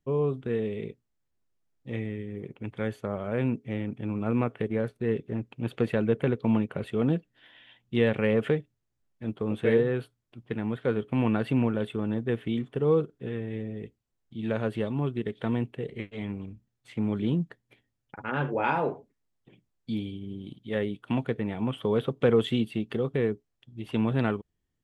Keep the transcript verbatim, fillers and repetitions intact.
de eh, mientras estaba en, en, en unas materias de, en especial de telecomunicaciones y R F. Ok. Entonces tenemos que hacer como unas simulaciones de filtros eh, y las hacíamos directamente en Simulink Ah, wow. y, y ahí como que teníamos todo eso, pero sí, sí, creo que hicimos en algo